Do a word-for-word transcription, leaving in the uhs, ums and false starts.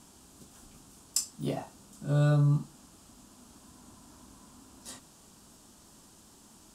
yeah. Um,